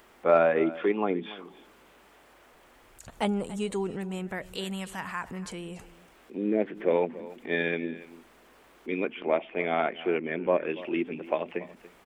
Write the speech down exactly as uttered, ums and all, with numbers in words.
by train lines. And you don't remember any of that happening to you? Not at all. Um, I mean, literally the last thing I actually remember is leaving the party.